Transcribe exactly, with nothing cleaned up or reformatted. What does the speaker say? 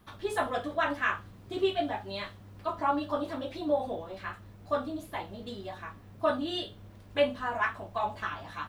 พี่สำรวจทุกวันค่ะที่พี่เป็นแบบเนี้ยก็เพราะมีคนที่ทำให้พี่โมโหไงคะคนที่นิสัยไม่ดีอะค่ะคนที่เป็นภาระของกองถ่ายอะค่ะ